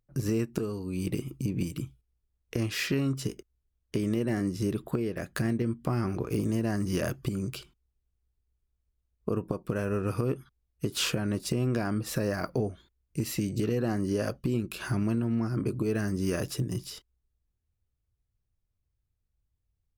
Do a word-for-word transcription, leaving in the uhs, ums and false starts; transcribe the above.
zeetoreire ibiri. Enshenkye eine erangi erikwera kandi empango eine erangi ya pinki. Orupapura ruriho ekishushani ky'engamisa ya O esiigire erangi ya pinki hamwe n'omwambi gw'erangi ya kinekye.